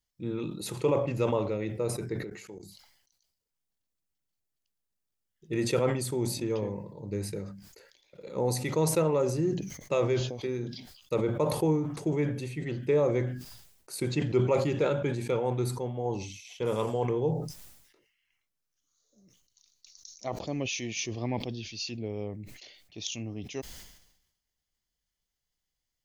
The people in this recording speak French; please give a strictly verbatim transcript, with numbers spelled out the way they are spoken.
L- Surtout la pizza margarita, c'était quelque chose. Et les tiramisu aussi en, Ok. en dessert. Euh, En ce qui concerne l'Asie, Des t'avais, fournisseurs. t'es- t'avais pas trop trouvé de difficultés avec ce type de plat qui était un peu différent de ce qu'on mange généralement en Europe? Après, moi, je suis, je suis vraiment pas difficile euh, question nourriture.